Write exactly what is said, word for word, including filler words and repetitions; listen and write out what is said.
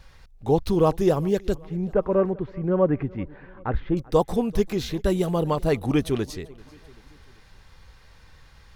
গত রাতে আমি একটা চিন্তা করার মতো সিনেমা দেখেছি আর সেই তখন থেকে সেটাই আমার মাথায় ঘুরে চলেছে।